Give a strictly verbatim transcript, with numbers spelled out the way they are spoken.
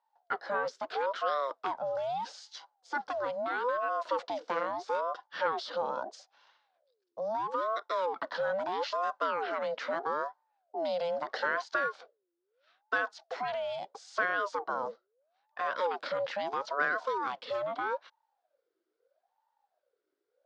Across the country, at least something like nine hundred fifty thousand households living in accommodation that they're having trouble meeting the cost of. That's pretty sizable uh, in a country that's wealthy like Canada.